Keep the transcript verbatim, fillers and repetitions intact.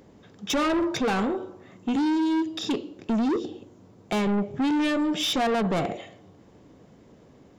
John Clung, Lee Kip Lee, and William Shellabear.